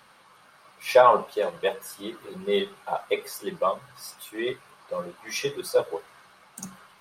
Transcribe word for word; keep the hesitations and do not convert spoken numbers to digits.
Charles-Pierre Berthier est né à Aix-les-Bains, situé dans le duché de Savoie.